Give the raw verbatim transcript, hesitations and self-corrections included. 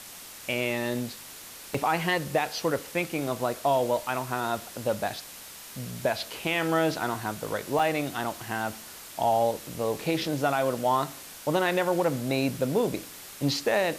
And if I had that sort of thinking of like, oh, well, I don't have the best best cameras, I don't have the right lighting, I don't have all the locations that I would want, well, then I never would have made the movie. Instead,